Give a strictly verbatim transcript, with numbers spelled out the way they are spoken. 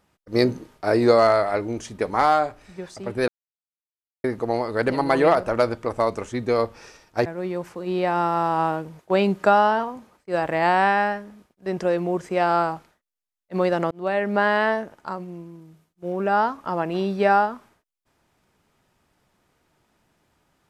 ¿También ha ido a algún sitio más? Yo sí. Aparte de, como eres de más mayor, te habrás desplazado a otros sitios. Hay... Claro, yo fui a Cuenca, Ciudad Real, dentro de Murcia hemos ido a No Duermas, a Mula, a Vanilla.